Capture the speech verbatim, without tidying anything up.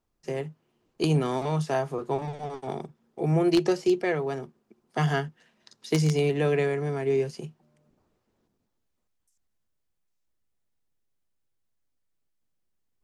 hacer. Y no, o sea, fue como un mundito así, pero bueno, ajá. Sí, sí, sí, logré verme Mario yo sí.